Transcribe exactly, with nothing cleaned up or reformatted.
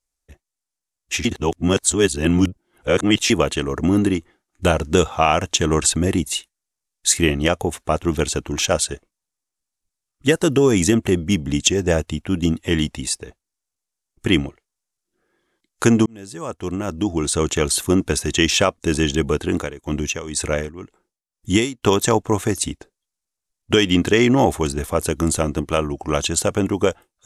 Și docmățueze în mâd acmiciva celor mândri, dar dă har celor smeriți. Scrie în Iacov patru, versetul șase. Iată două exemple biblice de atitudini elitiste. Primul. Când Dumnezeu a turnat Duhul Său cel Sfânt peste cei șaptezeci de bătrâni care conduceau Israelul, ei toți au profețit. Doi dintre ei nu au fost de față când s-a întâmplat lucrul acesta pentru că